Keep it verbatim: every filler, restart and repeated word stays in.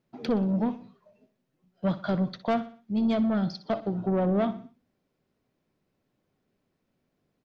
amatungo bakarutwa n'inyamaswa ubwo baba